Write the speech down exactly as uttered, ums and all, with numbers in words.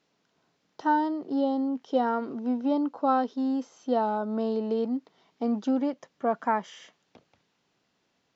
Tan Ean Kiam Vivien Quahe Seah Mei Lin and Judith Prakash